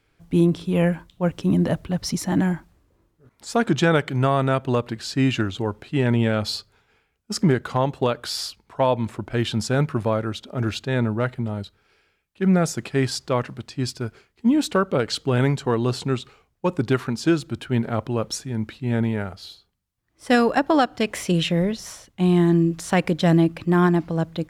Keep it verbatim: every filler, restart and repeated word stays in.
being here, working in the epilepsy center. Psychogenic non-epileptic seizures, or P N E S, this can be a complex problem for patients and providers to understand and recognize. Given that's the case, Doctor Battista, can you start by explaining to our listeners what the difference is between epilepsy and P N E S? So epileptic seizures and psychogenic non-epileptic